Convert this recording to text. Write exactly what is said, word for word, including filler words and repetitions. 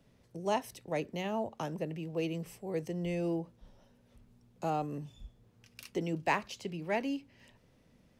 left right now. I'm going to be waiting for the new, um, the new batch to be ready.